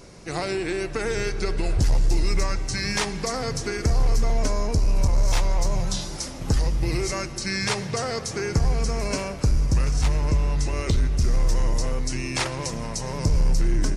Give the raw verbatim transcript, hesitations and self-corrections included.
ਹਾਏ ਵੇ ਜਦੋਂ ਖਬਰਾਂ 'ਚ ਆਉਂਦਾ ਤੇਰਾ ਨਾਂ, ਖਬਰਾਂ 'ਚ ਆਉਂਦਾ ਤੇਰਾ ਨਾਂ, ਮੈਂ ਤਾਂ ਮਰ ਜਾਨੀਆਂ ਵੇ।